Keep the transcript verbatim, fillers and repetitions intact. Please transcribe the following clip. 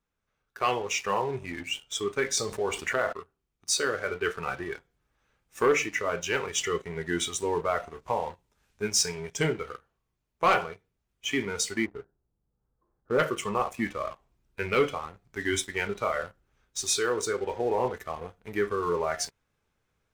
Kama was strong and huge, so it would take some force to trap her, but Sarah had a different idea. First she tried gently stroking the goose's lower back with her palm, then singing a tune to her. Finally, she administered ether. Her efforts were not futile. In no time, the goose began to tire, so Sarah was able to hold on to Kama and give her a relaxing.